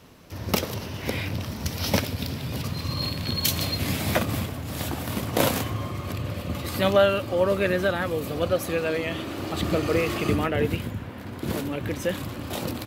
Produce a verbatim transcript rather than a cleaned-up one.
यहाँ पर औरों के रेज़र हैं, बहुत ज़बरदस्त रेज़र हैं। आजकल बड़ी इसकी डिमांड आ रही थी मार्केट से।